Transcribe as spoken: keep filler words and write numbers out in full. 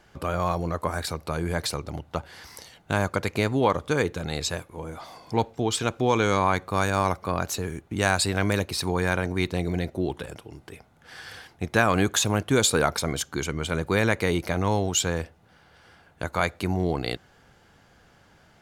tai aamuna kahdeksalta tai yhdeksältä, mutta nämä, jotka tekee vuorotöitä, niin se voi loppua siinä puoliyön aikaa ja alkaa, että se jää siinä, meilläkin se voi jäädä viisikymmentäkuusi tuntiin. Niin tämä on yksi sellainen työssäjaksamiskysymys, eli kun eläkeikä nousee ja kaikki muu, niin